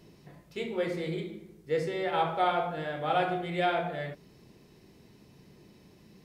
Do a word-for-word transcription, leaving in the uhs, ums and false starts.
ठीक वैसे ही जैसे आपका बालाजी मीडिया